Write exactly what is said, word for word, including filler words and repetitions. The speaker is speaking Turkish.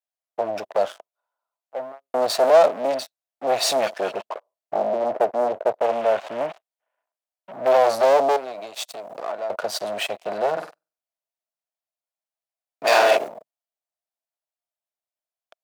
boncuklar. Onlarla mesela biz resim yapıyorduk. Yani benim toplumda tasarım dersimiz biraz daha böyle geçti, alakasız bir şekilde. Yani